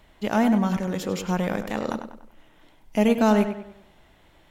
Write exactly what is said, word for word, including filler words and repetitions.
ja aina mahdollisuus harjoitella. Erika oli